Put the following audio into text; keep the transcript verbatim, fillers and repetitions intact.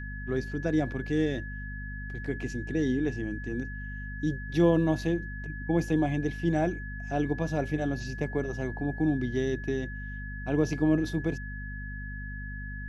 lo disfrutarían porque, porque que es increíble, ¿sí me entiendes? Y yo no sé, como esta imagen del final, algo pasaba al final, no sé si te acuerdas, algo como con un billete, algo así como súper